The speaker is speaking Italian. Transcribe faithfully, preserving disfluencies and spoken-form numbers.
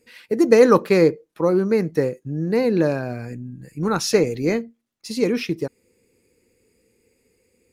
ed è bello che probabilmente nel in una serie si sia riusciti a